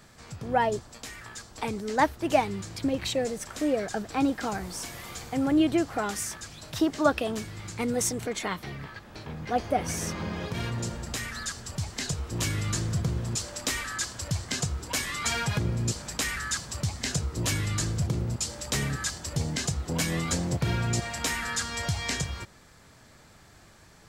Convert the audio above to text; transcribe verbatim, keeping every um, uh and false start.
right, and left again to make sure it is clear of any cars. And when you do cross, keep looking and listen for traffic, like this.